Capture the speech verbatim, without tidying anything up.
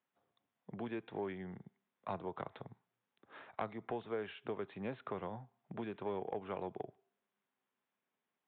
bude tvojim advokátom. Ak ju pozveš do veci neskoro, bude tvojou obžalobou.